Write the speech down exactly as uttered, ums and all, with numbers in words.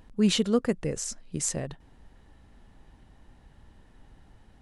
"We should look at this," he said.